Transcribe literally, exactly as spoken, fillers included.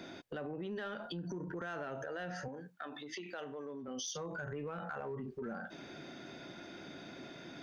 La bobina incorporada al telèfon amplifica el volum del so que arriba a l'auricular.